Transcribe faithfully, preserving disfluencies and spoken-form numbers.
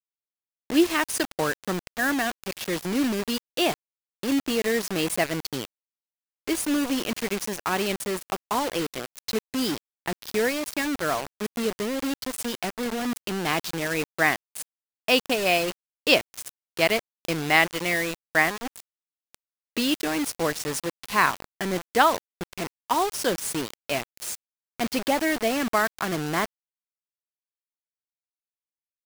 We have support from Paramount Pictures' new movie, If, in theaters May seventeenth. This movie introduces audiences of all ages to Bee, a curious young girl with the ability to see everyone's imaginary friends, aka Ifs. Get it? Imaginary friends? Bee joins forces with Cal, an adult who can also see Ifs, and together they embark on a magic